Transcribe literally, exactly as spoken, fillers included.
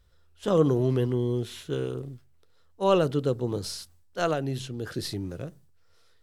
στους αγνοούμενους, όλα τούτα που μας ταλανίζουν μέχρι σήμερα.